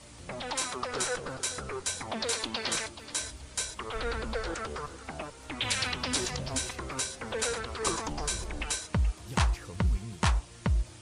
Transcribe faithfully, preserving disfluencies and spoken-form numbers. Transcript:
要成为你，